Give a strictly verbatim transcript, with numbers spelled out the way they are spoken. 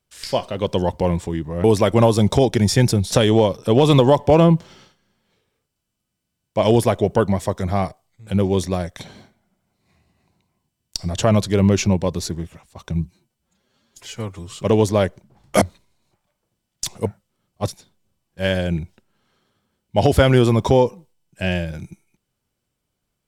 fuck, I got the rock bottom for you, bro. It was like when I was in court getting sentenced. Tell you what, it wasn't the rock bottom, but it was like what broke my fucking heart. And it was like, and I try not to get emotional about this if we fucking struggles. But it was like, and my whole family was in the court, and